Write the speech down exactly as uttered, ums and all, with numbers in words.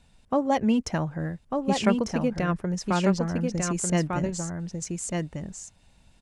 Oh, let me tell her. Oh, let he struggled me tell to get her. down from his father's arms as he said this. As he said this.